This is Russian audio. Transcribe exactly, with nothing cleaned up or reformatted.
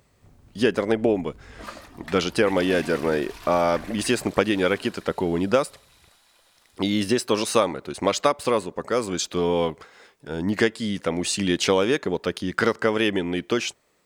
ядерной бомбы, даже термоядерной. А, естественно, падение ракеты такого не даст. И здесь то же самое. То есть масштаб сразу показывает, что никакие там усилия человека, вот такие кратковременные, точно